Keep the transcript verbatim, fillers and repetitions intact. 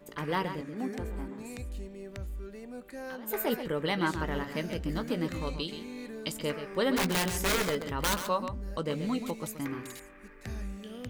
hablar de muchos temas. A veces el problema para la gente que no tiene hobby es que pueden hablar solo del trabajo o de muy pocos temas.